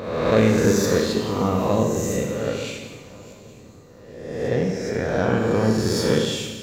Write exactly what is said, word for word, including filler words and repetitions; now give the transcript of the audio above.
Acquaintance switch to on all the same brush. Okay, so I'm going to switch